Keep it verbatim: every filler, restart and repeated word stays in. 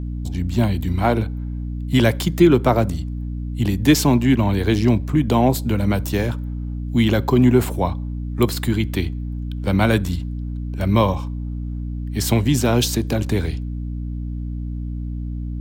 du bien et du mal, il a quitté le paradis. Il est descendu dans les régions plus denses de la matière, où il a connu le froid, l'obscurité, la maladie, la mort, et son visage s'est altéré.